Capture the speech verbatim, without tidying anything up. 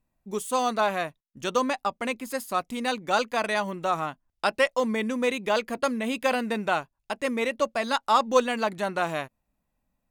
ਗੁੱਸਾ ਆਉਂਦਾ ਹੈ ਜਦੋਂ ਮੈਂ ਆਪਣੇ ਕਿਸੇ ਸਾਥੀ ਨਾਲ ਗੱਲ ਕਰ ਰਿਹਾ ਹੁੰਦਾ ਹਾਂ ਅਤੇ ਉਹ ਮੈਨੂੰ ਮੇਰੀ ਗੱਲ ਖ਼ਤਮ ਨਹੀਂ ਕਰਨ ਦਿੰਦਾ ਅਤੇ ਮੇਰੇ ਤੋਂ ਪਹਿਲਾਂ ਆਪ ਬੋਲਣ ਲੱਗ ਜਾਂਦਾ ਹੈ।